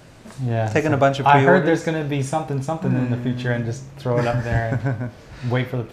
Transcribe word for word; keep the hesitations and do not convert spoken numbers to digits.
Yeah. Taking so a bunch of pre-orders. I heard there's going to be something, something mm. in the future, and just throw it up there and wait for the